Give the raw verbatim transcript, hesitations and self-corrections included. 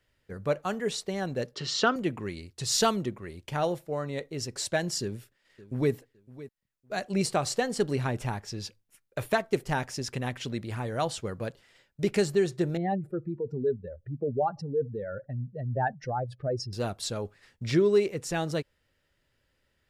But understand that to some degree, to some degree, California is expensive with, with at least ostensibly high taxes. Effective taxes can actually be higher elsewhere, but because there's demand for people to live there. People want to live there, and, and that drives prices up. So, Julie, it sounds like